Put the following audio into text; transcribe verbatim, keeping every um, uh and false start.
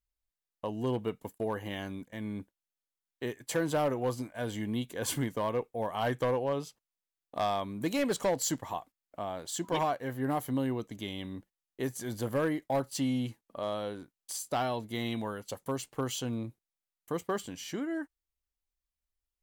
a little bit beforehand, and it turns out it wasn't as unique as we thought it, or I thought it was. Um, the game is called Super Hot. Uh, Super Hot, if you're not familiar with the game, it's it's a very artsy uh, styled game where it's a first person first person shooter.